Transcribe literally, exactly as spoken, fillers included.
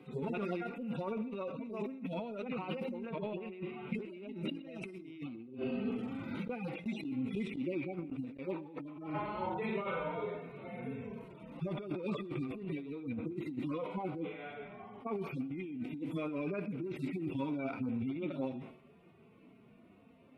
我就係咁講啦，咁講講有啲下一步咧，我哋佢哋咧唔知咩事，因為主持主持咧而家唔係嗰個應該我在嗰次評分亦有人表示咗，包括包括陳議員在內咧都表示清楚嘅，民意一個。